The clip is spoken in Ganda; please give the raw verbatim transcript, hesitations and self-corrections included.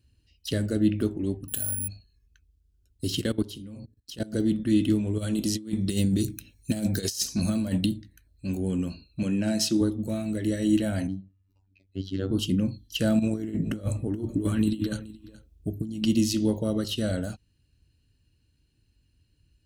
kyagabiddwa ku Lwokutaano. Ekirabo kino kyagabiddwa eri omulwanirizi w'eddembe Nagas Muhammad ng'ono munnansi w'eggwanga lya Iran. Ekirabo kino kyamuweereddwa olw'okulwanirira okunyigirizibwa kw'abakyala